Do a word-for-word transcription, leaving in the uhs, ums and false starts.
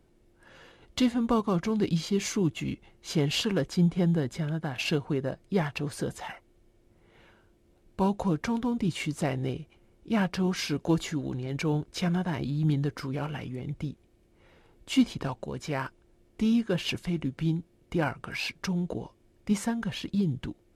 这份报告中的一些数据显示了今天的加拿大社会的亚洲色彩。包括中东地区在内，亚洲是过去五年中加拿大移民的主要来源地。具体到国家，第一个是菲律宾，第二个是中国，第三个是印度，